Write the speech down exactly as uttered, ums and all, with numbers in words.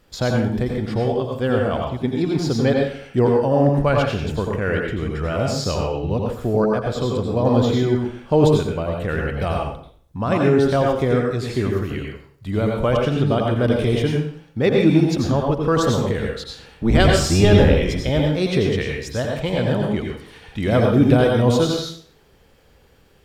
deciding to take control of their health. You can even submit your own questions for Carrie to address, so look for episodes of Wellness U hosted by Carrie McDonald. Miners Healthcare is here for you. Do you have questions about your medication? Maybe you need some help with personal cares. We have C N As and H H As that can help you. Do you have a new diagnosis?